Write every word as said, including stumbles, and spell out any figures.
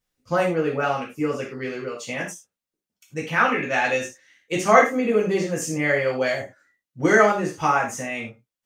playing really well and it feels like a really real chance. The counter to that is it's hard for me to envision a scenario where we're on this pod saying,